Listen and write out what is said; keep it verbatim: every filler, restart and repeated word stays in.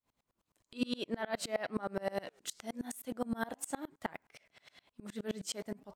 I na razie mamy czternastego marca, tak. Możliwe, że dzisiaj ten